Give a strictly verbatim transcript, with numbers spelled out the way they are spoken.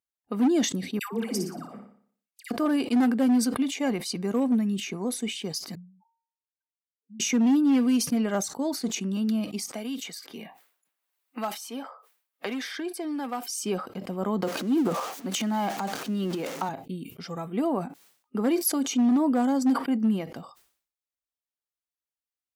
внешних его признаков, которые иногда не заключали в себе ровно ничего существенного. Еще менее выяснили раскол сочинения исторические. Во всех, решительно во всех этого рода книгах, начиная от книги А И Журавлева, говорится очень много о разных предметах,